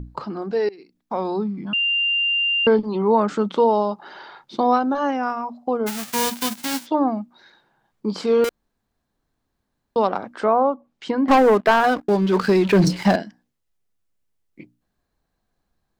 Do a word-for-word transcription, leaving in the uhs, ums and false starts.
可能被炒鱿鱼。就是你如果是做送外卖呀，或者是说做接送，你其实做了，只要平台有单，我们就可以挣钱。